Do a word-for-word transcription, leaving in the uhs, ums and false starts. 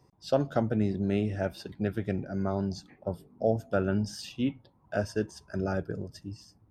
Some companies may have significant amounts of off-balance sheet assets and liabilities.